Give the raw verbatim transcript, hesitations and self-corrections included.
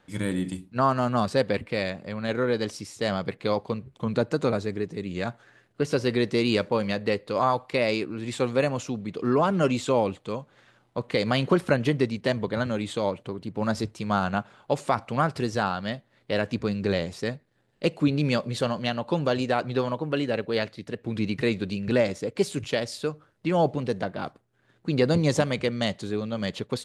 i crediti. No, no, no, sai perché? È un errore del sistema, perché ho con- contattato la segreteria. Questa segreteria poi mi ha detto, ah, ok, lo risolveremo subito. Lo hanno risolto, ok, ma in quel frangente di tempo che l'hanno risolto, tipo una settimana, ho fatto un altro esame, era tipo inglese, e quindi mi, ho- mi sono- mi hanno convalidato, mi dovevano convalidare quei altri tre punti di credito di inglese. E che è successo? Di nuovo punto e da capo. Quindi ad ogni esame che metto, secondo me, c'è questo